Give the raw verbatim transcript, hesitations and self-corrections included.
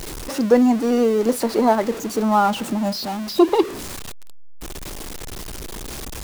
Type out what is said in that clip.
في الدنيا دي لسه فيها حاجات كتير ما شفناهاش يعني